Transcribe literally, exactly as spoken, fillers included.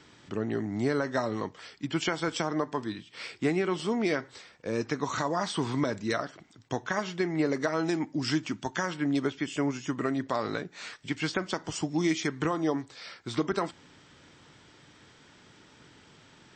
bronią nielegalną. I tu trzeba sobie czarno powiedzieć. Ja nie rozumiem e, tego hałasu w mediach po każdym nielegalnym użyciu, po każdym niebezpiecznym użyciu broni palnej, gdzie przestępca posługuje się bronią zdobytą w